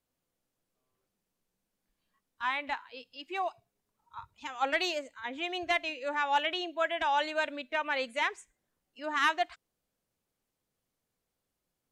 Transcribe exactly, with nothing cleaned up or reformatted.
And if you have already, assuming that you have already imported all your midterm or exams, you have that